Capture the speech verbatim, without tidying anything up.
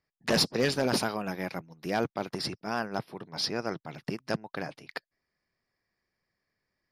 Després de la Segona Guerra Mundial participà en la formació del Partit Democràtic.